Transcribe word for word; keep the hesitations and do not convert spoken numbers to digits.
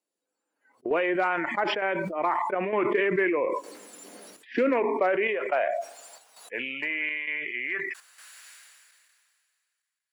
وإذا انحشد راح تموت إبله. شنو الطريقة اللي